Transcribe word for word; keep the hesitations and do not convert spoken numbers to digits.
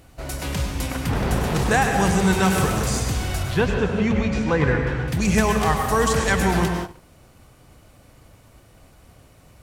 But that wasn't enough for us. Just a few weeks later, we held our first ever